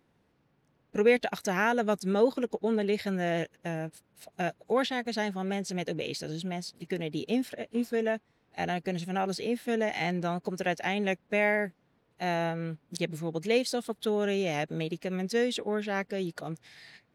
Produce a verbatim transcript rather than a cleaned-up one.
probeert te achterhalen wat mogelijke onderliggende uh, uh, oorzaken zijn van mensen met obesitas. Dus mensen die kunnen die inv- invullen en dan kunnen ze van alles invullen en dan komt er uiteindelijk per... Um, je hebt bijvoorbeeld leefstijlfactoren, je hebt medicamenteuze oorzaken, je kan